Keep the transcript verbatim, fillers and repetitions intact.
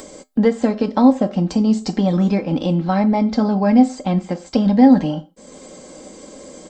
The circuit also continues to be a leader in environmental awareness and sustainability.